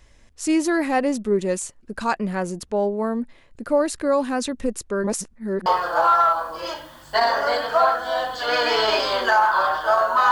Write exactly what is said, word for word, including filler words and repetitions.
Caesar had his Brutus, the cotton has its bollworm, the chorus girl has her Pittsburgh, her...